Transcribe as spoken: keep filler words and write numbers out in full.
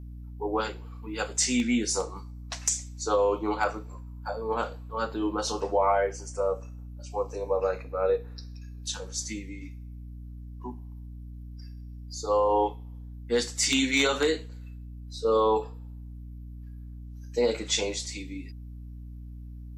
well, when you have a T V or something, so you don't have to you don't have, you don't have to mess with the wires and stuff. That's one thing I like about it. Chinese T V. So here's the T V of it. So I think I could change T V.